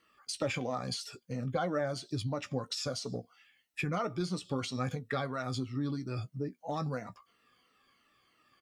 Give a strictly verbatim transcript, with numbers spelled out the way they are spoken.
specialized, and Guy-Raz is much more accessible. If you're not a business person, I think Guy-Raz is really the, the on-ramp.